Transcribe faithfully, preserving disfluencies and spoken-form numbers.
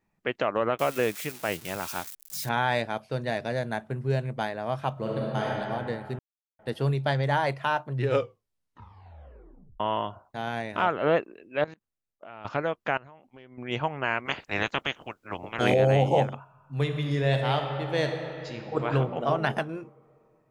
ไปจอดรถแล้วก็เดินขึ้นไปอย่างเงี้ยเหรอครับใช่ครับส่วนใหญ่ก็จะนัดเพื่อนๆกันไปแล้วก็ขับรถกันไปแล้วก็เดินขึ้นแต่ช่วงนี้ไปไม่ได้ทากมันเยอะอ๋อใช่คอ้ารัวบแล้วแล้วอ่าเขาเรียกว่าการห้องมีมีห้องน้ำไหมไหนเราต้องไปขุดหลุมกันโอ้เลยอะไรอย่างเงี้ยเหรอไม่มีเลยครับพี่เป็ดจริงขุดปะหลุมโอ้โหเท่านั้น